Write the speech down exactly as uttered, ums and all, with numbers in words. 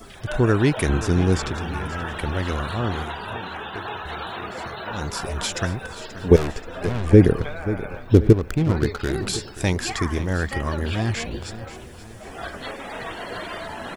The Puerto Ricans enlisted in the American regular army in strength, weight, and vigor. The Filipino recruits, thanks to the American army rations,